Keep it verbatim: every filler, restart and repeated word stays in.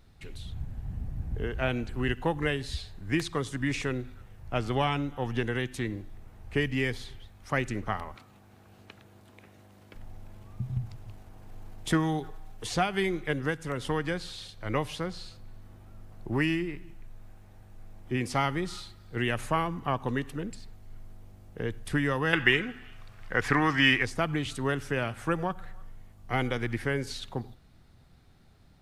Uh, and we recognize this contribution as one of generating K D F's fighting power. To serving and veteran soldiers and officers, we in service reaffirm our commitment uh, to your well-being uh, through the established welfare framework under the Defense Comp